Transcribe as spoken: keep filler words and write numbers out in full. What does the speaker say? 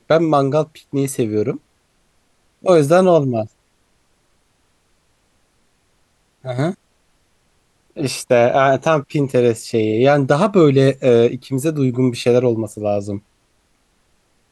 Ben mangal pikniği seviyorum. O yüzden olmaz. Hı hı. İşte e, tam Pinterest şeyi. Yani daha böyle e, ikimize de uygun bir şeyler olması lazım.